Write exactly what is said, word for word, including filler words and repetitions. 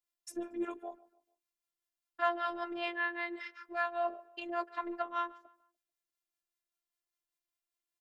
Isn't it beautiful?